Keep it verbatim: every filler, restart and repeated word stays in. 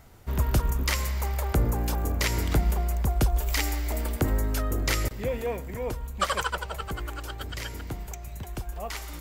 Yo, yo, yo. Up.